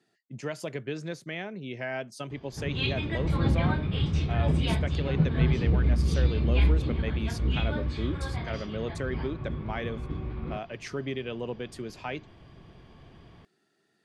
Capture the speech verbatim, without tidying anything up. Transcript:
dressed like a businessman. He had some people say he had loafers on. Uh, we speculate that maybe they weren't necessarily loafers, but maybe some kind of a boot, some kind of a military boot that might have uh, attributed a little bit to his height.